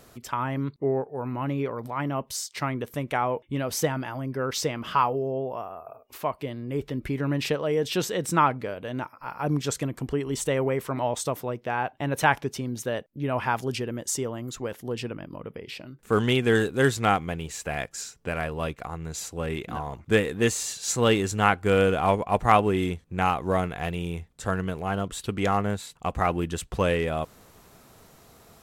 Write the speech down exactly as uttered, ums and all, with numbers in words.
time or or money or lineups trying to think out, you know, Sam Ehlinger, Sam Howell, uh, fucking Nathan Peterman shit. Like, it's just, it's not good. And I, I'm just going to completely stay away from all stuff like that and attack the teams that, you know, have legitimate ceilings with legitimate motivation. For me, there there's not many stacks that I like on this slate. No. Um, the, this slate is not good. I'll, I'll probably not run any tournament lineups, to be honest. I'll probably just play uh